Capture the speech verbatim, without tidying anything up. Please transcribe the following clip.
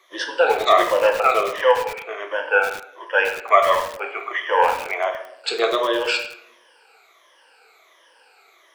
Diskutali tak, pane Pradovčo, že vy budete tutaj wkładał do kościoła. Czy wiadomo już,